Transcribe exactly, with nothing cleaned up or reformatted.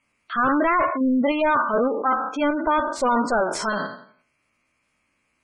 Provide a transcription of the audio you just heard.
हाम्रा इन्द्रियहरू अत्यन्त चञ्चल छन्।